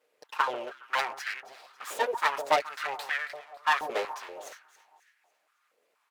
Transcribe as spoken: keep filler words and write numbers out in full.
become mountains, sometimes taken from two earth mountains.